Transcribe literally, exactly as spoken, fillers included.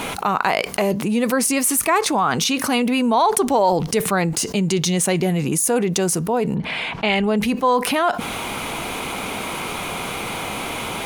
Uh, at the University of Saskatchewan, she claimed to be multiple different Indigenous identities. So did Joseph Boyden. And when people count...